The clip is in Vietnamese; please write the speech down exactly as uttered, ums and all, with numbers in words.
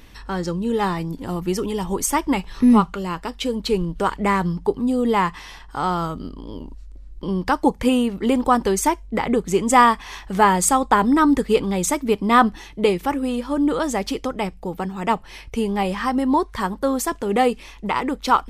À, giống như là uh, ví dụ như là hội sách này, ừ. hoặc là các chương trình tọa đàm cũng như là uh, các cuộc thi liên quan tới sách đã được diễn ra. Và sau tám năm thực hiện Ngày sách Việt Nam, để phát huy hơn nữa giá trị tốt đẹp của văn hóa đọc, thì ngày hai mươi mốt tháng tư sắp tới đây đã được chọn